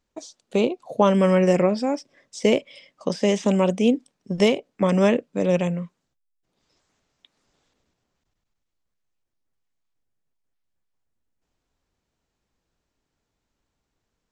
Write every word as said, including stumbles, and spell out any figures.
P. Juan Manuel de Rosas. C. José de San Martín. D. Manuel Belgrano.